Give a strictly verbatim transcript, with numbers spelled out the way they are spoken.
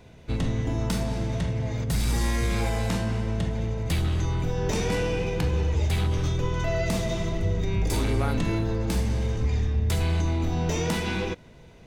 Ulimwengu.